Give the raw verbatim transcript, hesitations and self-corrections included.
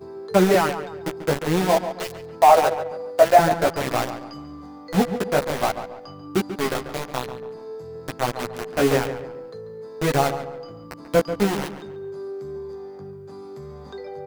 कल्याण, कल्याण करने वाला, मुक्त करने वाला, कल्याण ये रात